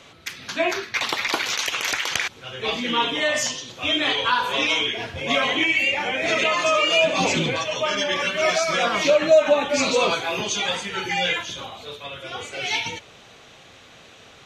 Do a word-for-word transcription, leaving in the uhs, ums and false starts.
Δεν οι κλιμακίες είναι αυτοί οι οποίοι... Ποιο λόγο ακριβώς?